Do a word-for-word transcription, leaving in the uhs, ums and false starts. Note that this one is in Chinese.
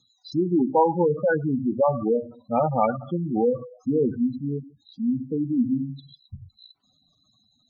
此组包括塞氏主张国、南韩、中国、吉尔吉斯及菲律宾。